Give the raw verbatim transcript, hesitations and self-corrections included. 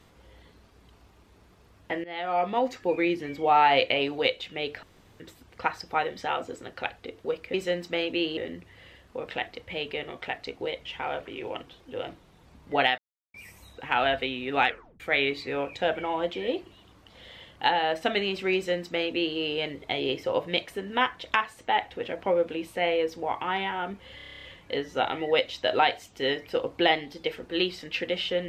And there are multiple reasons why a witch may classify themselves as an eclectic Wiccan. Reasons maybe, or eclectic pagan, or eclectic witch, however you want to do it. Whatever. However you like phrase your terminology. Uh, some of these reasons may be in a sort of mix and match aspect, which I probably say is what I am, is that I'm a witch that likes to sort of blend different beliefs and traditions.